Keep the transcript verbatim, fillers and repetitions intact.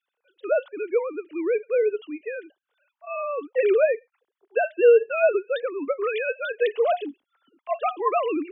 So that's going to go in the Blu-ray player this weekend. Um, anyway, that's it. Uh, looks like I'm running out of time. Thanks for watching. I'll talk more about it.